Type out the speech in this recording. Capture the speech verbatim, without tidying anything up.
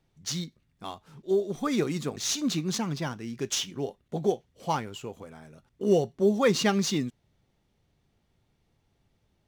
激啊，我会有一种心情上下的一个起落。不过话又说回来了，我不会相信